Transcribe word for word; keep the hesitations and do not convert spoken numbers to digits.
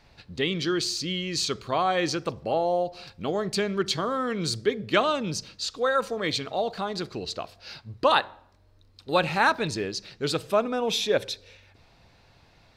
Dangerous seas, surprise at the ball. Norrington returns, big guns, square formation, all kinds of cool stuff. But what happens is there's a fundamental shift